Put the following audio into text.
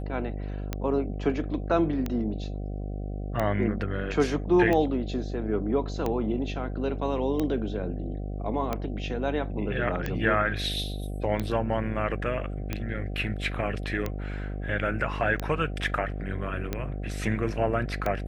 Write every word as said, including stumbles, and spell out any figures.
Yani onu çocukluktan bildiğim için. Anladım, evet. Çocukluğum Peki. olduğu için seviyorum. Yoksa o yeni şarkıları falan onun da güzel değil. Ama artık bir şeyler yapmaları ya, lazım. Yani son zamanlarda bilmiyorum kim çıkartıyor. Herhalde Hayko da çıkartmıyor galiba. Bir single falan çıkartıyor.